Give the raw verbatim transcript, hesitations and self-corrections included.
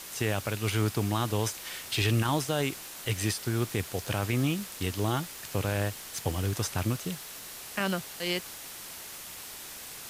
a predĺžujú tú mladosť. Čiže naozaj existujú tie potraviny, jedlá, ktoré spomaľujú to starnutie? Áno, je